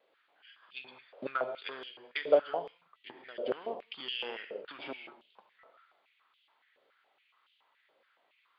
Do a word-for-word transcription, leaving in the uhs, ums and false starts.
On a et l'agent qui est toujours